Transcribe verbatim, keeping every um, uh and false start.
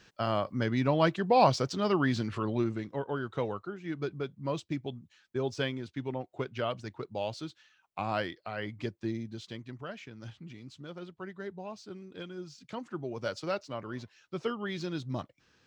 Uh, maybe you don't like your boss. That's another reason for leaving, or, or your coworkers. You, but, but most people, the old saying is people don't quit jobs, they quit bosses. I, I get the distinct impression that Gene Smith has a pretty great boss and, and is comfortable with that. So that's not a reason. The third reason is money.